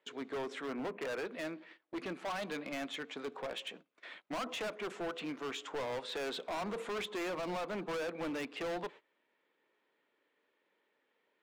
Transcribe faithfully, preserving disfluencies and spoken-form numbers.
as we go through and look at it, and we can find an answer to the question. Mark chapter fourteen, verse twelve says, "On the first day of unleavened bread, when they killed the